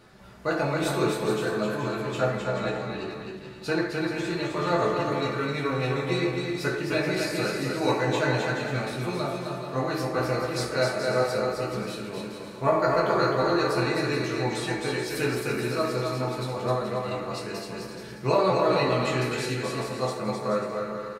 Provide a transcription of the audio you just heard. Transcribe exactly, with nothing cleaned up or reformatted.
Поэтому не стоит строить на Цель предотвращения пожаров и контролирования людей с октября месяца и до окончания отопительного сезона проводится профилактическая операция отопительного сезона, в рамках которой проводятся рейды в жилом секторе с целью стабилизации обстановки с пожарами и последствиями. Главным управлением через Россию по государственному праву